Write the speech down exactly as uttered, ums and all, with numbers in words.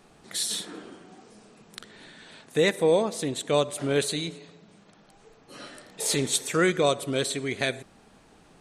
Therefore, since God's mercy, since through God's mercy we have